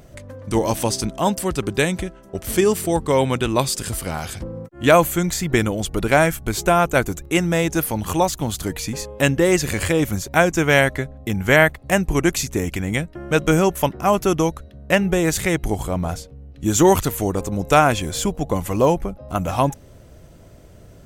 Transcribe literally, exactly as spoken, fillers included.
door alvast een antwoord te bedenken op veel voorkomende lastige vragen. Jouw functie binnen ons bedrijf bestaat uit het inmeten van glasconstructies en deze gegevens uit te werken in werk- en productietekeningen met behulp van Autodoc en B S G-programma's. Je zorgt ervoor dat de montage soepel kan verlopen aan de hand